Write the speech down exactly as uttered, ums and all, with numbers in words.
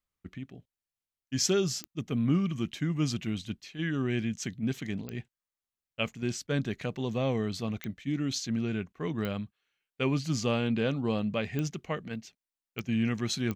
other people. He says that the mood of the two visitors deteriorated significantly after they spent a couple of hours on a computer-simulated program that was designed and run by his department at the University of